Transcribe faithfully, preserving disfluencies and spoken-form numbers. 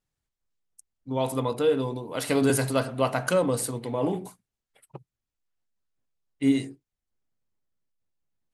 no alto da montanha, no, no- acho que é no deserto da- do Atacama, se eu não tô maluco. E